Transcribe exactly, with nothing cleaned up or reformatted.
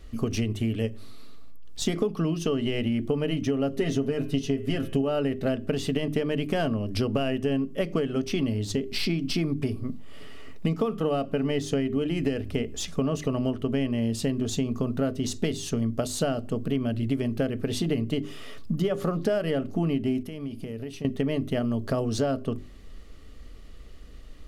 Gentile. Si è concluso ieri pomeriggio l'atteso vertice virtuale tra il presidente americano Joe Biden e quello cinese Xi Jinping. L'incontro ha permesso ai due leader, che si conoscono molto bene essendosi incontrati spesso in passato prima di diventare presidenti, di affrontare alcuni dei temi che recentemente hanno causato